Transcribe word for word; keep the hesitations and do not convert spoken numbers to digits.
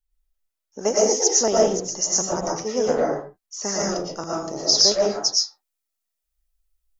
This explains the somewhat clearer sound of this record.